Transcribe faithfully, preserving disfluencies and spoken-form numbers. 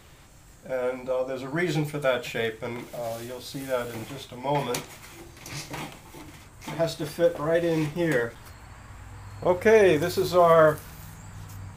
And uh, there's a reason for that shape, and uh, you'll see that in just a moment. It has to fit right in here. Okay, this is our